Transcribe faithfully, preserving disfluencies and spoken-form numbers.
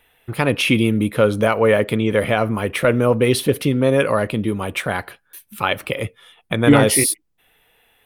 I'm kind of cheating because that way I can either have my treadmill base fifteen minute or I can do my track five K. And then I,